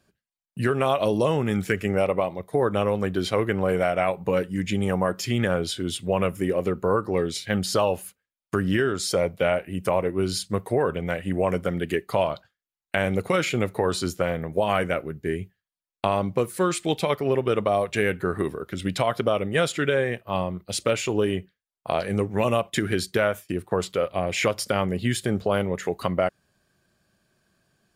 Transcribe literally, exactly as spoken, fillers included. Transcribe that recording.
you're not alone in thinking that about McCord. Not only does Hogan lay that out, but Eugenio Martinez, who's one of the other burglars himself, for years said that he thought it was McCord and that he wanted them to get caught. And the question, of course, is then why that would be. Um, but first, we'll talk a little bit about J. Edgar Hoover, because we talked about him yesterday, um, especially uh, in the run up to his death. He, of course, uh, shuts down the Houston plan, which we'll come back